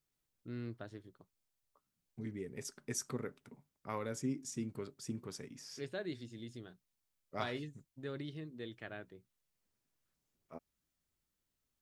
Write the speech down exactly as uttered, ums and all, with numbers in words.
Mm, Pacífico. Muy bien, es, es correcto. Ahora sí, cinco, cinco, seis. Está dificilísima. Ah, País de origen del karate.